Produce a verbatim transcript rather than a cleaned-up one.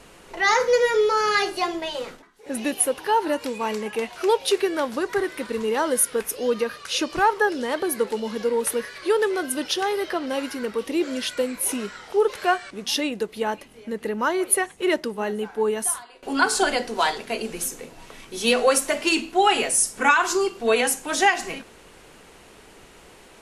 Разними мазями. З дитсадка врятувальники. Хлопчики наввипередки приміряли спецодяг. Щоправда, не без допомоги дорослих. Юним надзвичайникам навіть і не потрібні штанці. Куртка від шиї до п'ят. Не тримається і рятувальний пояс. У нашого рятувальника, іди сюди, є ось такий пояс, справжній пояс пожежний.